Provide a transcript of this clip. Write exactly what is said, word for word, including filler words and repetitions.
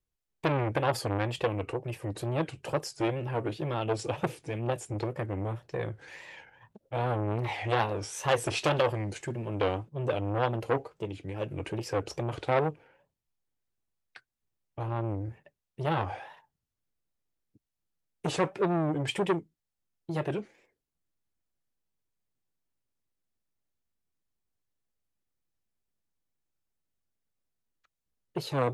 Bin bin auch so 'n Mensch, der unter Druck nicht funktioniert. Trotzdem habe ich immer alles auf dem letzten Drücker gemacht, ja. Ähm, ja, das heißt, ich stand auch im Studium unter unter enormen Druck, den ich mir halt natürlich selbst gemacht habe. Ähm, ja, ich habe im im Studium ja, bitte? Ich habe